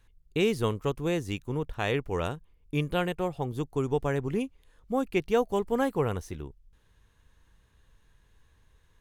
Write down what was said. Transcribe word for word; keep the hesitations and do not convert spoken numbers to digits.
এই যন্ত্ৰটোৱে যিকোনো ঠাইৰ পৰা ইণ্টাৰনেটৰ সংযোগ কৰিব পাৰে বুলি মই কেতিয়াও কল্পনাই কৰা নাছিলোঁ।